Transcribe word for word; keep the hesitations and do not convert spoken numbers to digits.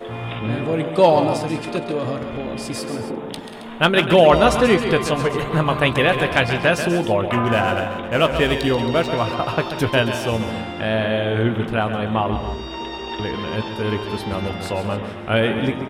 Men vad är det galnaste ryktet du har hört på sistone? Nej, men det galnaste ryktet som, när man tänker rätt, det kanske inte är så galet. Jo, det är det. Jag vill att Fredrik Ljungberg ska vara aktuell som eh, huvudtränare i Malmö. Ett rykte som jag nått sa, men eh,